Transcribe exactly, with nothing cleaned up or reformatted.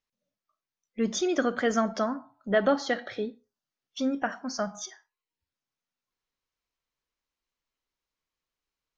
Le timide représentant, d'abord surpris, finit par consentir.